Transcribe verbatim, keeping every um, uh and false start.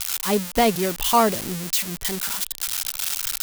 "I beg your pardon," returned Pencroft.